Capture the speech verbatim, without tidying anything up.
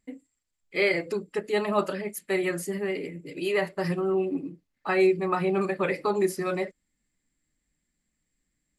Eh, tú que tienes otras experiencias de, de vida, estás en un país, me imagino, en mejores condiciones.